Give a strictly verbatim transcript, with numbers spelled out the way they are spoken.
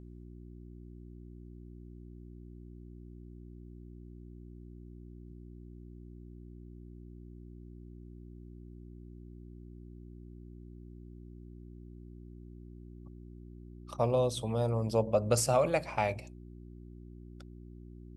خلاص وماله، نظبط. بس هقول لك حاجة،